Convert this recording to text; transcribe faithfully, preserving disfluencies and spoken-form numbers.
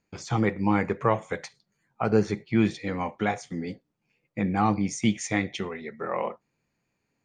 Some admired the prophet, others accused him of blasphemy, and now he seeks sanctuary abroad.